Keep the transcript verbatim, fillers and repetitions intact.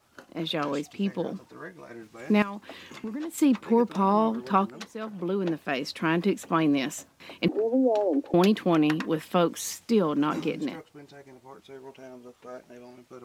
as always, people. Now, we're going to see poor Paul talk himself blue in the face trying to explain this. And here we are in twenty twenty with folks still not getting it.